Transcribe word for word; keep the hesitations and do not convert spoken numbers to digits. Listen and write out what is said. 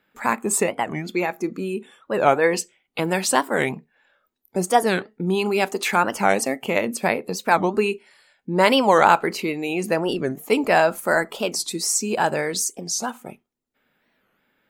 practice it. That means we have to be with others in their suffering. This doesn't mean we have to traumatize our kids, right? There's probably many more opportunities than we even think of for our kids to see others in suffering.